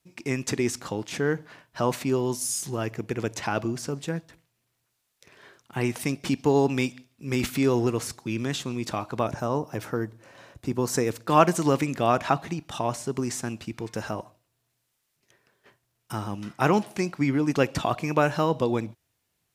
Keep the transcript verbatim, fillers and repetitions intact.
in today's culture, health feels like a bit of a taboo subject. I think people may, may feel a little squeamish when we talk about hell. I've heard people say, if God is a loving God, how could he possibly send people to hell? Um, I don't think we really like talking about hell, but when